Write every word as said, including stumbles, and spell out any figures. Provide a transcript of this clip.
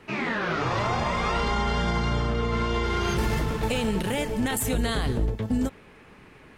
En Red Nacional. No